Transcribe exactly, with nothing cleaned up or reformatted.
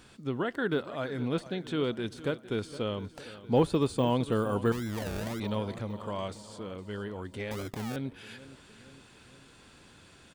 The record, uh, in listening to it, it's got this, um, most of the songs are, are very raw, you know, they come across uh, very organic. And then